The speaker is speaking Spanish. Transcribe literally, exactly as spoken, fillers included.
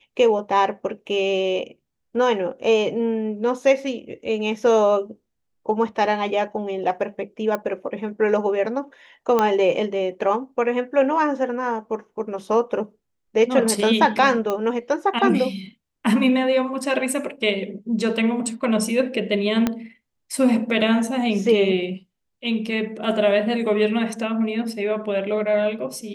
que votar porque, no, bueno, eh, mm, no sé si en eso, cómo estarán allá con en la perspectiva, pero por ejemplo los gobiernos como el de, el de Trump, por ejemplo, no van a hacer nada por, por nosotros. De hecho, No, nos están chica. sacando, nos están A sacando. mí, a mí me dio mucha risa porque yo tengo muchos conocidos que tenían sus esperanzas en Sí, que, en que a través del gobierno de Estados Unidos se iba a poder lograr algo si